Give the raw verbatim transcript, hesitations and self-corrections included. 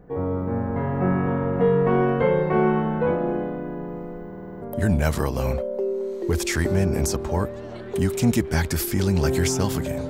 You're never alone. With treatment and support, you can get back to feeling like yourself again.